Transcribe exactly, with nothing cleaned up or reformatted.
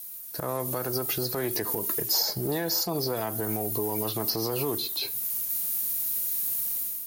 "To bardzo przyzwoity chłopiec, nie sądzę, aby mu było można co zarzucić."